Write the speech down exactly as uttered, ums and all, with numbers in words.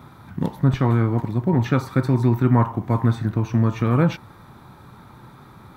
Ну, сначала я вопрос запомнил. Сейчас хотел сделать ремарку по относительно того, что мы раньше